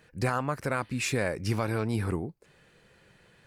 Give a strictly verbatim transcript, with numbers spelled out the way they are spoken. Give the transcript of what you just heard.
dáma, která píše divadelní hru,